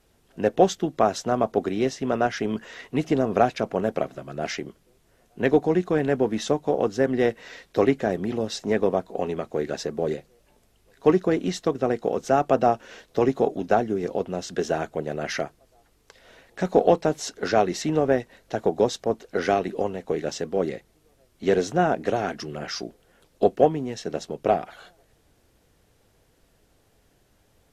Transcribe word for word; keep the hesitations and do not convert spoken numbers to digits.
Ne postupa s nama po grijesima našim, niti nam vraća po nepravdama našim. Nego koliko je nebo visoko od zemlje, tolika je milost njegova k onima koji ga se boje. Koliko je istok daleko od zapada, toliko udaljuje od nas bezakonja naša. Kako otac žali sinove, tako Gospod žali one koji ga se boje. Jer zna građu našu, opominje se da smo prah.